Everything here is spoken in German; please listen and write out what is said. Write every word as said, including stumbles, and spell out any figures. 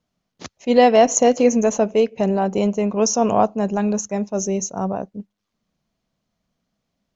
Viele Erwerbstätige sind deshalb Wegpendler, die in den größeren Orten entlang des Genfer Sees arbeiten.